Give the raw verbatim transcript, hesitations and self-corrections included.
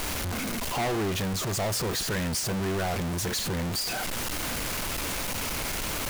all regions was also experienced and rerouting was experienced.